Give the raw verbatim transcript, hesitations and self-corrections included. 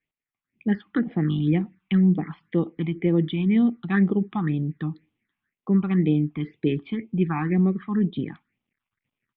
La superfamiglia è un vasto ed eterogeneo raggruppamento, comprendente specie di varia morfologia.